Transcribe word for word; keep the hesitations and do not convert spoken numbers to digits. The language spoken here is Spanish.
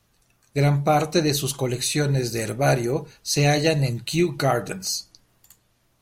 Gran parte de sus colecciones de herbario se hallan en Kew Gardens.